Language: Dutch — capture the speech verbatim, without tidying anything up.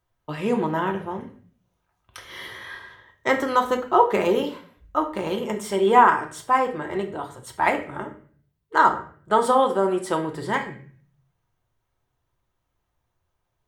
helemaal naar ervan. En toen dacht ik, oké, okay, oké. Okay. En toen zei hij, ja, het spijt me. En ik dacht, het spijt me? Nou, dan zal het wel niet zo moeten zijn.